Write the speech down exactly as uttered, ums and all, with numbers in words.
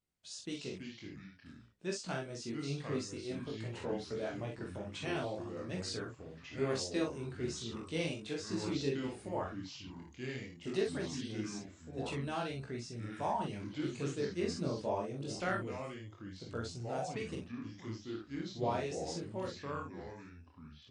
Speaking. Speaking. This time, as you increase the input control for that microphone channel on the mixer, you are still increasing the gain just as you did before. The difference is that you're not increasing the volume because there is no volume to start with. The person's not speaking. Why is this important?